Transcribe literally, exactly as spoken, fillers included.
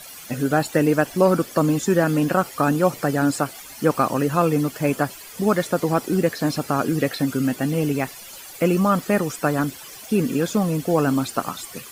Ne hyvästelivät lohduttomin sydämin rakkaan johtajansa, joka oli hallinnut heitä vuodesta tuhatyhdeksänsataayhdeksänkymmentäneljä, eli maan perustajan Kim Il-sungin kuolemasta asti.